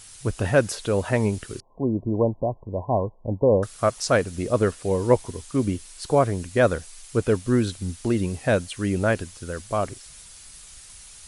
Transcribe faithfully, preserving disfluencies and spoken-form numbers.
With the head still hanging to his sleeve, he went back to the house, and there caught sight of the other four Rokurokubi squatting together, with their bruised and bleeding heads reunited to their bodies.